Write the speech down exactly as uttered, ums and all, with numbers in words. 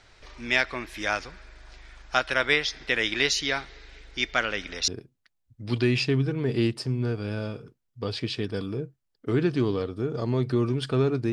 me ha confiado a través de la Iglesia y para la Iglesia. Bu değişebilir mi eğitimle veya başka şeylerle? Öyle diyorlardı ama gördüğümüz kadarıyla